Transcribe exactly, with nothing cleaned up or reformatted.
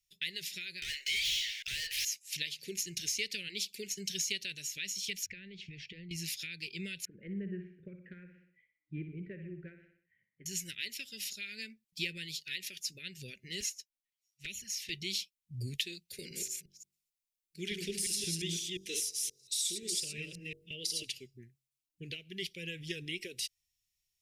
Eine Frage an dich, als vielleicht Kunstinteressierter oder nicht Kunstinteressierter, das weiß ich jetzt gar nicht. Wir stellen diese Frage immer zum Ende des Podcasts, jedem Interviewgast. Es ist eine einfache Frage, die aber nicht einfach zu beantworten ist. Was ist für dich gute Kunst? Gute Kunst ist für mich, das So-Sein auszudrücken. Und da bin ich bei der Via Negativa.